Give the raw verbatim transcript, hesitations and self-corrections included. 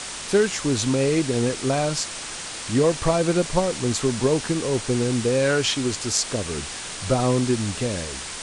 Search was made, and at last your private apartments were broken open, and there she was discovered, bound and gagged.